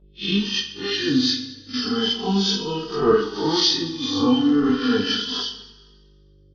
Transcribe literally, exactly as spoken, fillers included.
Each is responsible for enforcing vulnerabilities.